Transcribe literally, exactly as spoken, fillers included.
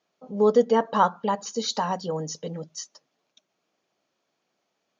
wurde der Parkplatz des Stadions benutzt.